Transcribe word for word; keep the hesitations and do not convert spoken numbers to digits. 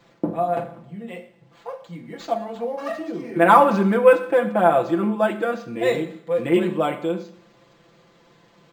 Uh, unit. Fuck you. Your summer was horrible too. You. Man, I was in Midwest Pen Pals. You know who liked us? Native. Hey, but, Native but, liked us.